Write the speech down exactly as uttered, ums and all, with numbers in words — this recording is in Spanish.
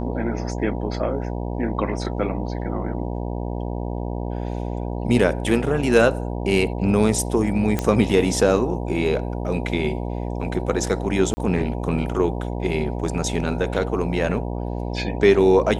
en esos tiempos, ¿sabes? Y con respecto a la música, ¿no? Obviamente. Mira, yo en realidad eh, no estoy muy familiarizado, eh, aunque, aunque parezca curioso con el, con el rock eh, pues nacional de acá, colombiano, Sí. pero hay